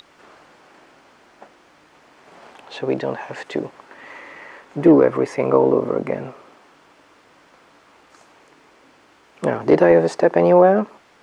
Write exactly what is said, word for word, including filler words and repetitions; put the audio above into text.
so we don't have to do everything all over again. Now, did I overstep anywhere?